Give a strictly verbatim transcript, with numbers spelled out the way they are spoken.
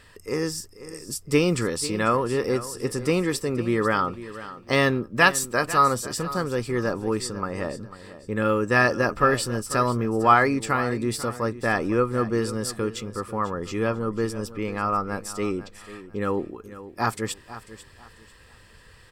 is is dangerous, you know. It's it's a dangerous thing to be around, and that's that's honestly, sometimes I hear that voice in my head, you know, that that person that's telling me, well, why are you trying to do stuff like that? You have no business coaching performers. You have no business being out on that stage, you know, after after.